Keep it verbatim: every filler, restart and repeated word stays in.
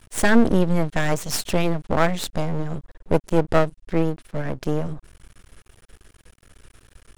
Some even advise a strain of Water Spaniel with the above breed for ideal.